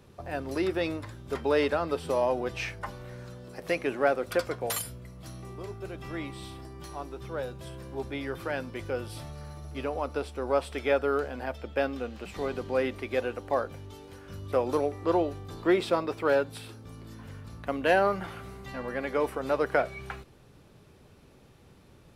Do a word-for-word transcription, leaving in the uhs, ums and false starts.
and leaving the blade on the saw, which I think is rather typical. A little bit of grease on the threads will be your friend, because you don't want this to rust together and have to bend and destroy the blade to get it apart. So a little, little grease on the threads. Come down, and we're going to go for another cut.